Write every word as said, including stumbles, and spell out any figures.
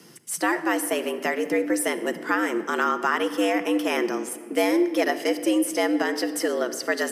Start by saving thirty-three percent with Prime on all body care and candles. Then get a fifteen stem bunch of tulips for just